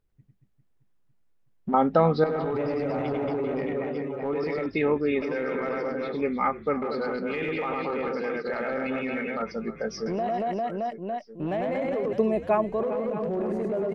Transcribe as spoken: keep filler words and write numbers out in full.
मानता हूँ सर, थोड़ी सी गलती हो गई है, थोड़ी सी गलती हो गई है सर, उसके लिए माफ कर दो सर, ले लो पाँच सौ रुपये सर, ज्यादा नहीं है मेरे पास अभी पैसे। नहीं नहीं नहीं नहीं नहीं नहीं, तो तुम एक काम करो, तुम थोड़ी सी गलती